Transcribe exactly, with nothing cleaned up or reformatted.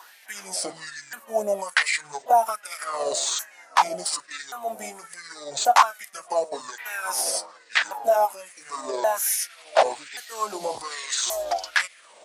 Piling sarili ng punong atasyon na pakataas. Piling sabihin mong binubulong sa kapit na papalakas. Hirap na aking tinalas. Bakit ito lumabas?